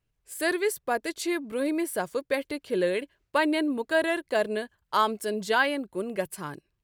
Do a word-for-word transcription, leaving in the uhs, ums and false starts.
سروسہِ پتہٕ چھِ برٛونٛہمہِ صفہٕ پٮ۪ٹھٕ کھلٲڑۍ پننٮ۪ن مقرر کرنہٕ آمژن جاین کُن گژھان۔